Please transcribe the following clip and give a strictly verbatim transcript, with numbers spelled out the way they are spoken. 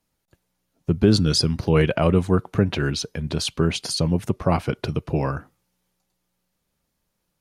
The business employed out-of-work printers and disbursed some of the profit to the poor.